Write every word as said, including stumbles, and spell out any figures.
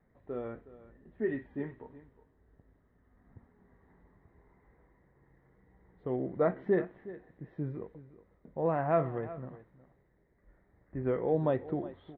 the it's really simple. So that's it. This is all I have right now. These are all my tools.